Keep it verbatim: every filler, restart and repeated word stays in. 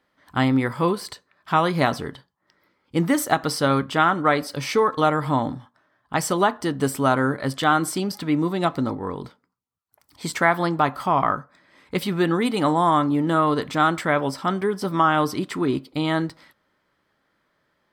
I am your host, Holly Hazard. In this episode, John writes a short letter home. I selected this letter as John seems to be moving up in the world. He's traveling by car. If you've been reading along, you know that John travels hundreds of miles each week, and